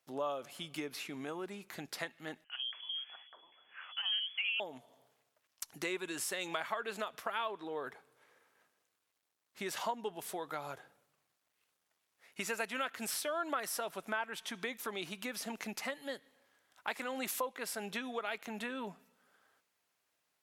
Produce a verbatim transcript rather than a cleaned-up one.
love, he gives humility, contentment. David is saying, my heart is not proud, Lord. He is humble before God. He says, I do not concern myself with matters too big for me. He gives him contentment. I can only focus and do what I can do.